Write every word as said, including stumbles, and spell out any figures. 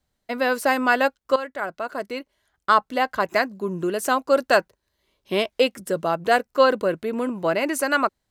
वेवसाय मालक कर टाळपाखातीर आपल्या खात्यांत गुंडूलसांव करतात हें एक जबाबदार कर भरपी म्हूण बरें दिसना म्हाका.